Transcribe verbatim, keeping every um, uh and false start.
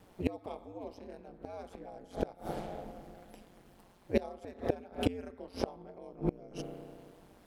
joka vuosi ennen pääsiäistä. Ja sitten kirkossamme on myös